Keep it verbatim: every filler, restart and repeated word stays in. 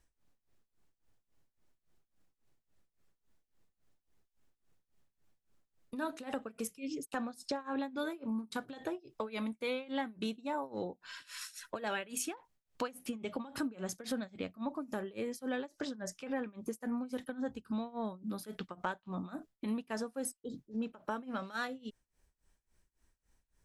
No, claro, porque es que estamos ya hablando de mucha plata y obviamente la envidia o, o la avaricia, pues tiende como a cambiar las personas. Sería como contarle solo a las personas que realmente están muy cercanos a ti, como, no sé, tu papá, tu mamá. En mi caso, pues, pues, mi papá, mi mamá y